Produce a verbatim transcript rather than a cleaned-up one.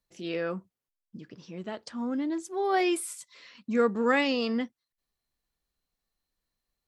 you. You can hear that tone in his voice. Your brain